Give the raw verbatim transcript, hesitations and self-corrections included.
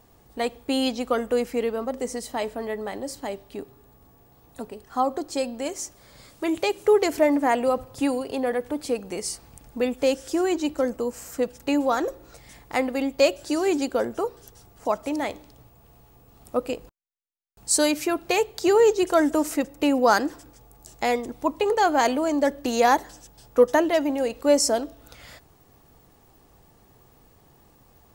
like P is equal to, if you remember, this is five hundred minus five Q. Okay. How to check this? We will take two different value of Q in order to check this. We will take Q is equal to fifty-one and we will take Q is equal to forty-nine. Okay. So, if you take Q is equal to fifty-one and putting the value in the T R, total revenue equation,